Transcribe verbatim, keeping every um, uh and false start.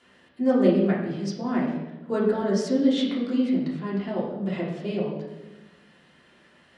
And the lady might be his wife, who had gone as soon as she could leave him to find help, but had failed.